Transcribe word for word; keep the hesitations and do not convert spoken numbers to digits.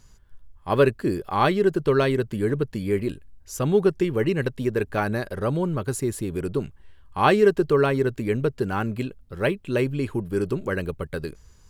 அவருக்கு ஆயிரத்து தொள்ளாயிரத்து எழுபத்து ஏழில் சமூகத்தை வழிநடத்தியதற்கான ரமோன் மகசேசே விருதும், ஆயிரத்து தொள்ளாயிரத்து எண்பத்து நான்கில் ரைட் லைவ்லிஹுட் விருதும் வழங்கப்பட்டது.